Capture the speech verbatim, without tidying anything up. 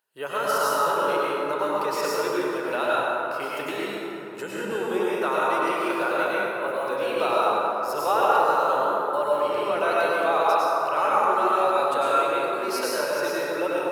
यहाँ सांभर में नमक के सतवे भंडारा, खेतड़ी, झुंझुनू में तांबे की खदानें और दरीबा, जवार खदानों और भीलवाड़ा के पास रामपुरा गांव जाने में खुली सड़क से उपलब्ध